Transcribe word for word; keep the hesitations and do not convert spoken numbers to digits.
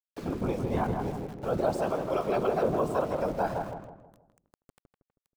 रोजगार से को लगला बलकर बहुत सारा निकलता है।